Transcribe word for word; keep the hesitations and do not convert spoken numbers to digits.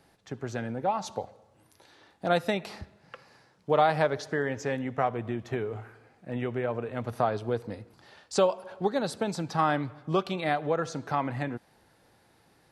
to presenting the gospel. And I think what I have experience in, you probably do too, and you'll be able to empathize with me. So we're going to spend some time looking at what are some common hindrances.